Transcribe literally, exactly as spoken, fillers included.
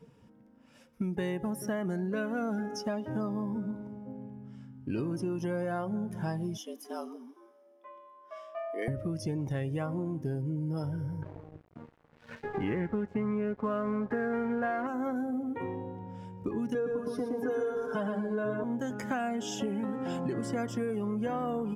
背包塞满了加油，路就这样开始走，日不见太阳的暖，夜不见月光的蓝，不得不选择寒冷的开始，留下这拥有